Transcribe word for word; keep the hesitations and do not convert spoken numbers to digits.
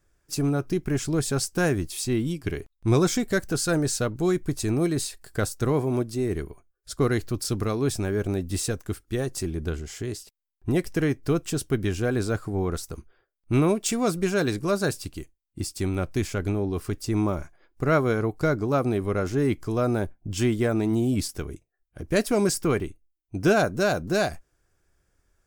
темноты пришлось оставить все игры. Малыши как-то сами собой потянулись к костровому дереву. Скоро их тут собралось, наверное, десятков пять или даже шесть. Некоторые тотчас побежали за хворостом. «Ну, чего сбежались, глазастики?» Из темноты шагнула Фатима, правая рука главной ворожеи клана Джияны Неистовой. «Опять вам историй?» «Да, да, да!»